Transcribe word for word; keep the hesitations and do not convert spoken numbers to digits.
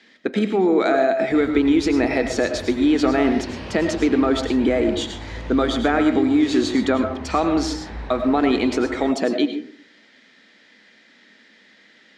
The people uh, who have been using their headsets for years on end tend to be the most engaged, the most valuable users who dump tons of money into the content.